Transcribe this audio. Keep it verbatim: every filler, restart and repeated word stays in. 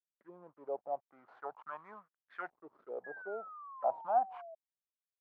Premium pilote the search menu, search for services, task match,